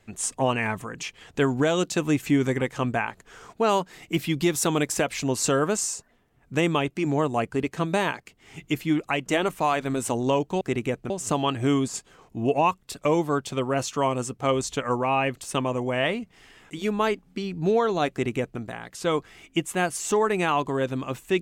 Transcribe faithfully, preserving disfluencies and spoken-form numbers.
on average. There are relatively few that are going to come back. Well, if you give someone exceptional service, they might be more likely to come back. If you identify them as a local, to get them someone who's walked over to the restaurant as opposed to arrived some other way, you might be more likely to get them back. So it's that sorting algorithm of figuring